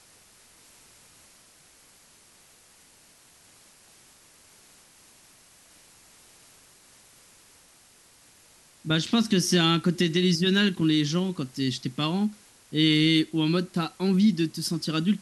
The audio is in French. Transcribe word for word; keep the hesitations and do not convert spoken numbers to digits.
Bah, je pense que c'est un côté délusionnel qu'ont les gens quand t'es chez tes parents et ou en mode t'as envie de te sentir adulte